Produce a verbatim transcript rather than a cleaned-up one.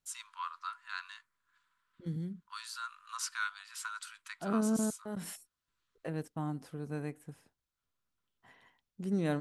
bu arada. Yani Hı hı. o yüzden nasıl karar vereceğiz? Sen de True Detective Aa, hastasısın. evet ben True Detective. Bilmiyorum.